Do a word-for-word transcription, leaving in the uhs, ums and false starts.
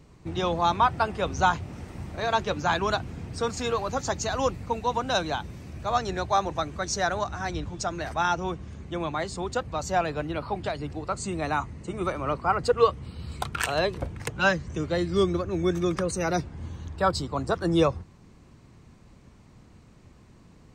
Điều hòa mát đăng kiểm dài. Đấy là đăng kiểm dài luôn ạ. Sơn xi nội ngoại thất sạch sẽ luôn, không có vấn đề gì cả. Các bác nhìn qua một vòng quanh xe đúng không ạ? hai nghìn không trăm lẻ ba thôi. Nhưng mà máy số chất và xe này gần như là không chạy dịch vụ taxi ngày nào. Chính vì vậy mà nó khá là chất lượng. Đấy, đây, từ cây gương nó vẫn còn nguyên gương theo xe đây. Keo chỉ còn rất là nhiều.